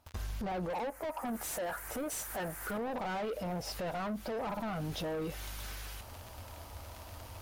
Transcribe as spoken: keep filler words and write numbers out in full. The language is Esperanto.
La grupo koncertis en pluraj Esperanto-aranĝoj.